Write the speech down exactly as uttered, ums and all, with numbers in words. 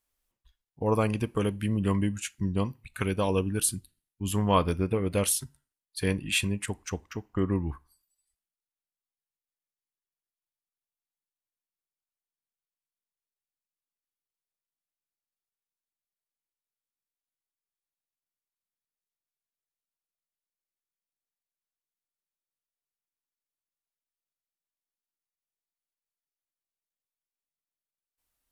Oradan gidip böyle bir milyon, bir buçuk milyon bir kredi alabilirsin. Uzun vadede de ödersin. Senin işini çok çok çok görür bu.